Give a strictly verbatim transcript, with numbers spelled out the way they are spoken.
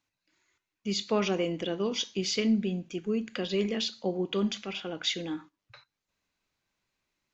Disposa d'entre dos i cent vint-i-vuit caselles o botons per seleccionar.